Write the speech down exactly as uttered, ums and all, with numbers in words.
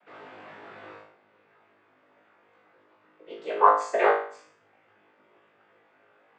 Бегемот вперед!